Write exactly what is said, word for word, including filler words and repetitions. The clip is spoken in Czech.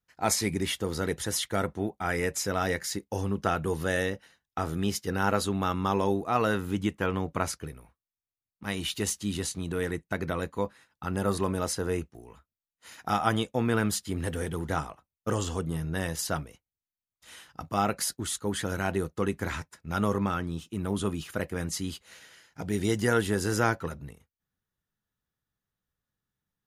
Asi když to vzali přes škarpu a je celá jaksi ohnutá do V a v místě nárazu má malou, ale viditelnou prasklinu. Mají štěstí, že s ní dojeli tak daleko a nerozlomila se vejpůl. A ani omylem s tím nedojedou dál. Rozhodně ne sami. A Parks už zkoušel rádio tolikrát na normálních i nouzových frekvencích, aby věděl, že ze základny